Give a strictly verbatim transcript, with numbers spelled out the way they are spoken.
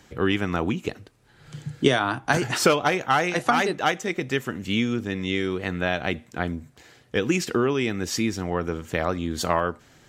or even the weekend. Yeah. I, so I I, I, I, it... I take a different view than you in that I, I'm at least early in the season where the values are